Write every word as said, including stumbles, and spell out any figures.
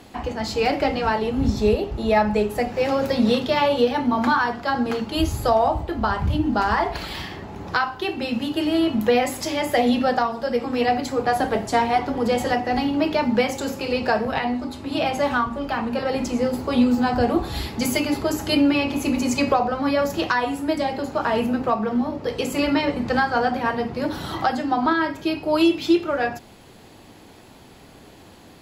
आपके साथ शेयर करने वाली हूँ ये ये आप देख सकते हो। तो ये क्या है, ये है ममा अर्थ का मिल्की सॉफ्ट बाथिंग बार। आपके बेबी के लिए बेस्ट है। सही बताऊं तो देखो मेरा भी छोटा सा बच्चा है, तो मुझे ऐसा लगता है ना इनमें क्या बेस्ट उसके लिए करूं एंड कुछ भी ऐसे हार्मफुल केमिकल वाली चीजें उसको यूज ना करूं जिससे कि उसको स्किन में या किसी भी चीज की प्रॉब्लम हो या उसकी आईज में जाए तो उसको आईज में प्रॉब्लम हो। तो इसलिए मैं इतना ज्यादा ध्यान रखती हूँ। और जो ममा अर्थ के कोई भी प्रोडक्ट